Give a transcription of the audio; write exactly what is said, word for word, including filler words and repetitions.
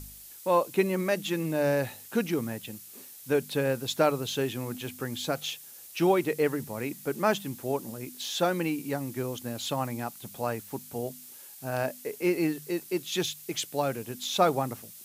Well, can you imagine, uh, could you imagine that uh, the start of the season would just bring such joy to everybody, but most importantly, so many young girls now signing up to play football. Uh, it is, it, it's just exploded. It's so wonderful.